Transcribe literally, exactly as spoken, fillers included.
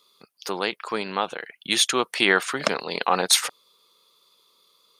The late Queen Mother used to appear frequently on its front.